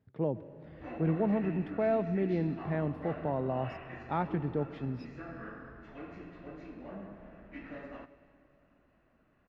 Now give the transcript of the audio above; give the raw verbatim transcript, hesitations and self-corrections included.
club. With a one hundred and twelve million pound football loss after deductions